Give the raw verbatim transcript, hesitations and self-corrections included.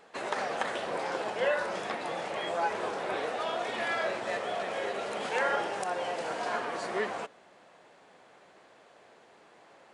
Sweet.